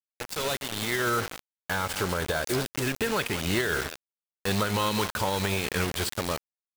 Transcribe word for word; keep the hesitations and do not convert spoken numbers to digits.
So like a year after my dad, it was, it had been like a year, and my mom would call me and it would just come up,